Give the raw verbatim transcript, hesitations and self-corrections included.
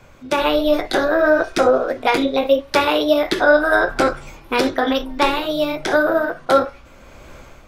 Bijen, oh oh, dan blijf ik bij je, oh oh. Dan kom ik bij je, oh oh.